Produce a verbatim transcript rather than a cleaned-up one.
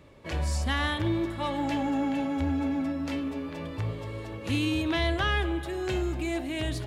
Though sad and cold, he may learn to give his